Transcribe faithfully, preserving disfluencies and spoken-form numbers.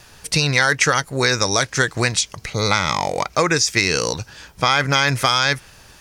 fifteen-yard truck with electric winch plow. Otis Field, five nine five,